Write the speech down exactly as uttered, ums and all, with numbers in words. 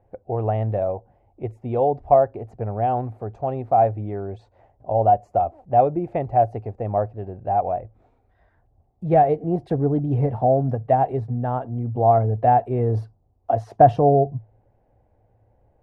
Orlando. It's the old park. It's been around for twenty-five years, all that stuff. That would be fantastic if they marketed it that way. Yeah, it needs to really be hit home that that is not Nublar, that that is a special